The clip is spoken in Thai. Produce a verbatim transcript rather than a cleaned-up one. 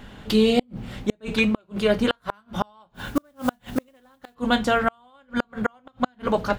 กินอย่าไปกินบ่อยคุณกินอาทิตย์ละครั้งพอรู้ไหมทำไมไม่งั้นในร่างกายคุณมันจะร้อนเวลามันร้อนมากๆในระบบขับ